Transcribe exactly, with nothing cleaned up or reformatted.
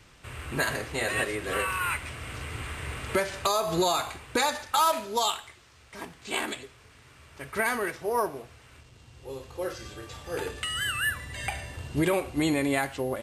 Nah, yeah, that either. Best of luck. Best of luck. God damn it. The grammar is horrible. Well, of course he's retarded. We don't mean any actual